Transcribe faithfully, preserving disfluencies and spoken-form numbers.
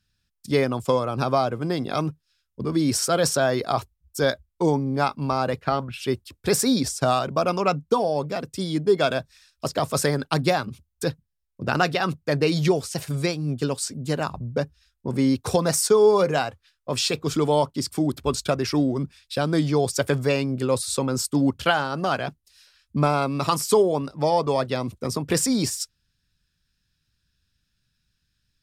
genomföra den här värvningen. Och då visar det sig att eh, unga Marek Hamšík precis här, bara några dagar tidigare, har skaffat sig en agent. Och den agenten, det är Josef Wenglos grabb. Och vi konnässörer av tjeckoslovakisk fotbollstradition känner Josef Wenglos som en stor tränare. Men hans son var då agenten som precis